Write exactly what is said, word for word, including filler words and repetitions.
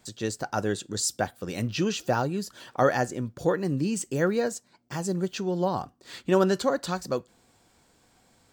messages to others respectfully. And Jewish values are as important in these areas as in ritual law. You know, when the Torah talks about